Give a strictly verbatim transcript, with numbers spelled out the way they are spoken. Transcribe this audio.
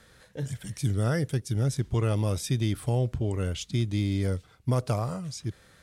Effectivement, effectivement, c'est pour ramasser des fonds pour acheter des euh, moteurs. C'est